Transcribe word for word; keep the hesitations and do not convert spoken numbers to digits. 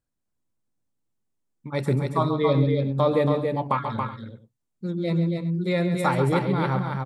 หมายถึงตอนเรียนตอนเรียนมปลายเรียนเรียนเรียนสายวิทย์มาครับ